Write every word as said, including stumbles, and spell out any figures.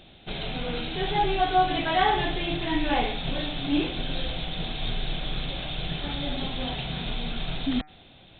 Yo ya tengo todo preparado, lo estoy esperando a él. ¿Sí?